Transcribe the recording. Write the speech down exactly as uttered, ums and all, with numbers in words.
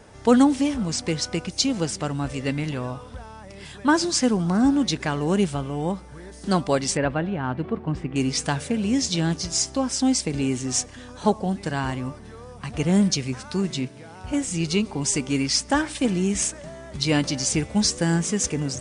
por não vermos perspectivas para uma vida melhor. Mas um ser humano de calor e valor não pode ser avaliado por conseguir estar feliz diante de situações felizes. Ao contrário, a grande virtude reside em conseguir estar feliz diante de circunstâncias que nos